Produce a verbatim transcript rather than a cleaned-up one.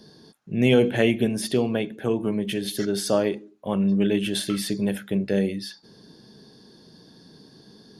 Neo-pagans still make pilgrimages to the site on religiously significant days.